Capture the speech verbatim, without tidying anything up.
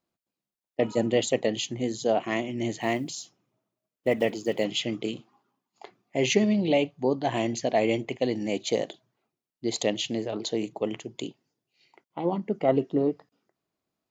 that generates the tension his uh, hand, in his hands. That that is the tension T. Assuming like both the hands are identical in nature, this tension is also equal to T. I want to calculate